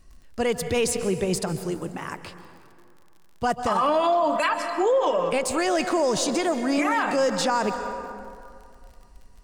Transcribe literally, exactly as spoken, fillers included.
But it's basically based on Fleetwood Mac. But the, oh, that's cool. It's really cool. She did a really yeah. good job.